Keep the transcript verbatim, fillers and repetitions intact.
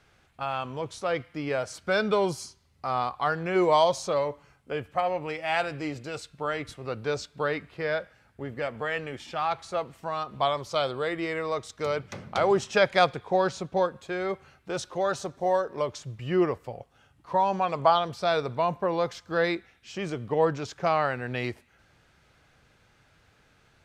Um, looks like the uh, spindles uh, are new also. They've probably added these disc brakes with a disc brake kit. We've got brand new shocks up front. Bottom side of the radiator looks good. I always check out the core support too. This core support looks beautiful. Chrome on the bottom side of the bumper looks great. She's a gorgeous car underneath.